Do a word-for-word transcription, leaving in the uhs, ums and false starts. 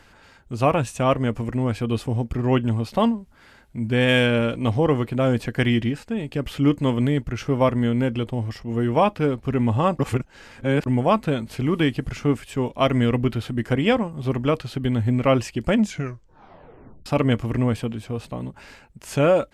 Зараз ця армія повернулася до свого природнього стану, де нагору викидаються кар'єристи, які абсолютно вони прийшли в армію не для того, щоб воювати, перемагати, формувати. Це люди, які прийшли в цю армію робити собі кар'єру, заробляти собі на генеральські пенсії. Армія повернулася до цього стану. Це